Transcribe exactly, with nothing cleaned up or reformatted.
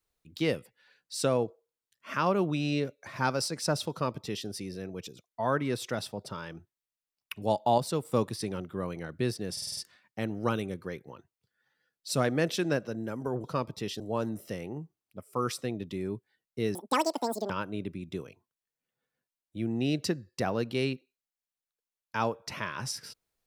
give. So how do we have a successful competition season, which is already a stressful time, while also focusing on growing our business and running a great one? So I mentioned that the number one competition, one thing, the first thing to do is delegate the things you do not need to be doing. You need to delegate out tasks